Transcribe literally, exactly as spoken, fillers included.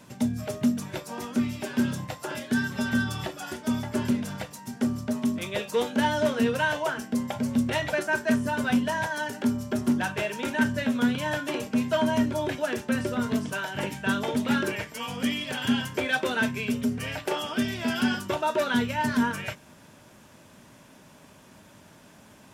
En el condado de Broward empezaste a bailar, la terminaste en Miami y todo el mundo empezó a gozar esta bomba. Mira por aquí, bomba por allá.